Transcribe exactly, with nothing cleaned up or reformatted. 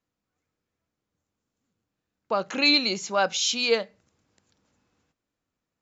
покрылись вообще